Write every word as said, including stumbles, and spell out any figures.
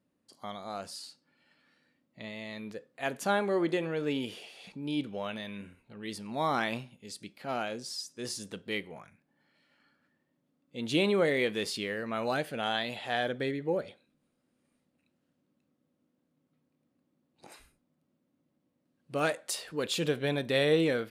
on us. And at a time where we didn't really need one, and the reason why is because this is the big one. In January of this year, my wife and I had a baby boy. But what should have been a day of